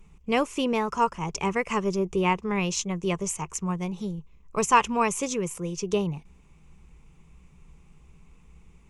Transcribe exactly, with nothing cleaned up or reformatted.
No female coquette ever coveted the admiration of the other sex more than he, or sought more assiduously to gain it.